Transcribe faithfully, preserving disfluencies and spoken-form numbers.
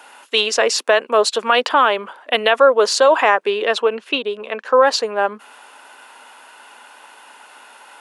These I spent most of my time, and never was so happy as when feeding and caressing them.